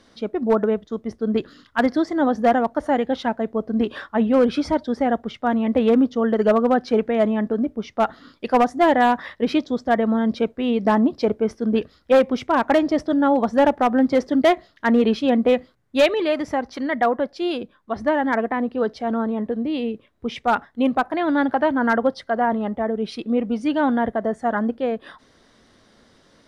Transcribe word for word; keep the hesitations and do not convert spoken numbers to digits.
చెప్పి బోర్డు వైపు చూపిస్తుంది. అది చూసిన వసుధార ఒక్కసారిగా షాక్ అయిపోతుంది. అయ్యో రిషి సార్ చూసారా పుష్ప అని అంటే ఏమీ చూడలేదు, గబగబా చెరిపోయని అంటుంది పుష్ప. ఇక వసుధార రిషి చూస్తాడేమో అని చెప్పి దాన్ని చెరిపేస్తుంది. ఏ పుష్ప అక్కడేం చేస్తున్నావు, వసుధార ప్రాబ్లం చేస్తుంటే అని రిషి అంటే ఏమీ లేదు సార్, చిన్న డౌట్ వచ్చి వసుధారని అడగటానికి వచ్చాను అని అంటుంది పుష్ప. నేను పక్కనే ఉన్నాను కదా, నన్ను అడగొచ్చు కదా అని అంటాడు రిషి. మీరు బిజీగా ఉన్నారు కదా సార్, అందుకే